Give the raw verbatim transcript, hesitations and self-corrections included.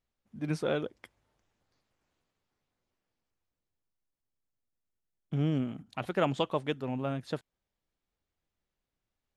اديني سؤالك. امم على فكره مثقف جدا والله، انا اكتشفت.